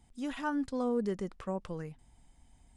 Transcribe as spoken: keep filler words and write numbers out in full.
You haven't loaded it properly.